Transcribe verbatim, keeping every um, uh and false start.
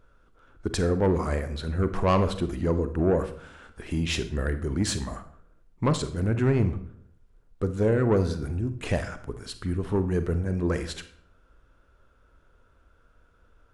The terrible lions and her promise to the yellow dwarf that he should marry Bellissima must have been a dream. But there was the new cap with its beautiful ribbon and lace.